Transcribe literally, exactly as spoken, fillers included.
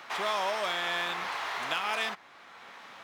Throw and not in.